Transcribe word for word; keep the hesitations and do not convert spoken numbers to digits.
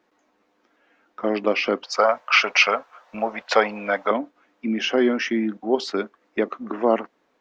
Każda szepce, krzyczy, mówi co innego i mieszają się ich głosy jak gwar